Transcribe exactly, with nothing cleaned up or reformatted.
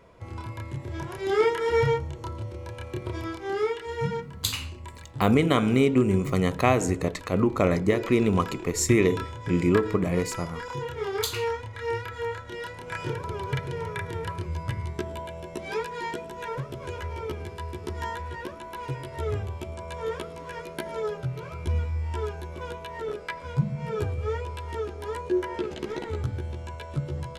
Amina Mnidu ni mfanyakazi katika duka la Jacqueline Mwakipesile lililopo Dar es Salaam.